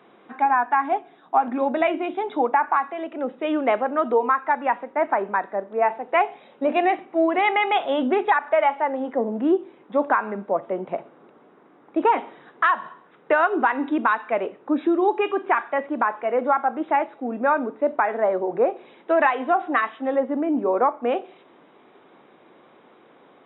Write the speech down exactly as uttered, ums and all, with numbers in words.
कर आता है, और ग्लोबलाइजेशन छोटा पार्ट है लेकिन उससे यू नेवर नो दो मार्क का भी आ सकता है, फाइव मार्क का भी आ सकता है। लेकिन इस पूरे में मैं एक भी चैप्टर ऐसा नहीं कहूंगी जो कम इम्पोर्टेंट है, ठीक है। अब टर्म वन की बात करें, कुछ शुरू के कुछ चैप्टर्स की बात करें जो आप अभी शायद स्कूल में और मुझसे पढ़ रहे होंगे, तो rise of nationalism in Europe में